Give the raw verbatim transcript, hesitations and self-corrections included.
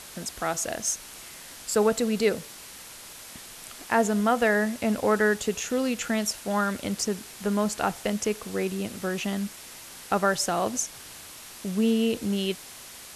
process. So what do we do? As a mother, in order to truly transform into the most authentic, radiant version of ourselves, we need